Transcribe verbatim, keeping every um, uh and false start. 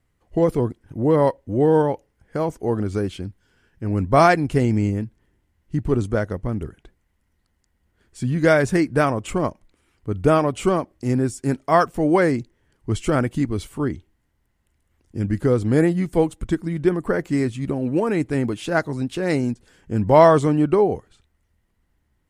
World Health Organization, and when Biden came in, he put us back up under it. So you guys hate Donald Trump, but Donald Trump, in his inartful way, was trying to keep us free. And because many of you folks, particularly you Democrat kids, you don't want anything but shackles and chains and bars on your doors.